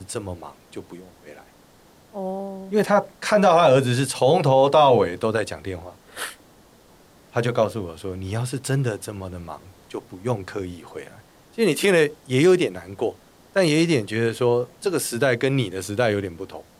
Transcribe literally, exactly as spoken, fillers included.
这么忙就不用回来。哦，因为他看到他儿子是从头到尾都在讲电话，他就告诉我说：“你要是真的这么的忙，就不用刻意回来。”其实你听了也有点难过，但也有一点觉得说，这个时代跟你的时代有点不同。